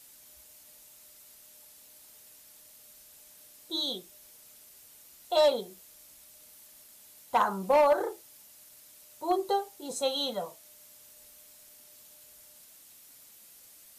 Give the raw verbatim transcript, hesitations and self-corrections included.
y el tambor, punto y seguido.